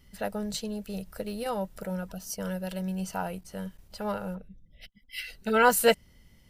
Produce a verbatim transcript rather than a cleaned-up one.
Flaconcini piccoli. Io ho pure una passione per le mini size. Diciamo, eh, devono essere